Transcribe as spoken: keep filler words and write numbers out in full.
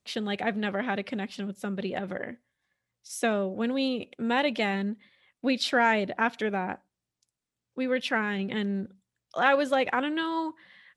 like I've never had a connection with somebody ever. So when we met again, we tried after that. We were trying, and I was like, I don't know